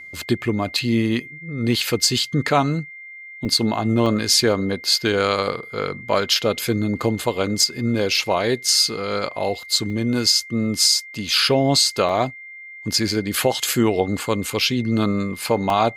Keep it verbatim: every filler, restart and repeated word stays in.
auf Diplomatie nicht verzichten kann. Und zum anderen ist ja mit der äh, bald stattfindenden Konferenz in der Schweiz äh, auch zumindestens die Chance da, und sie ist ja die Fortführung von verschiedenen Formaten,